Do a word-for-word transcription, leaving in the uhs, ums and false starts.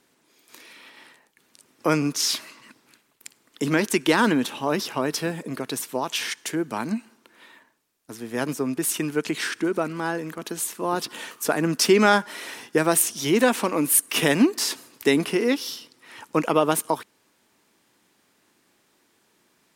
Und ich möchte gerne mit euch heute in Gottes Wort stöbern. Also wir werden so ein bisschen wirklich stöbern mal in Gottes Wort zu einem Thema, ja, was jeder von uns kennt, denke ich, und aber was auch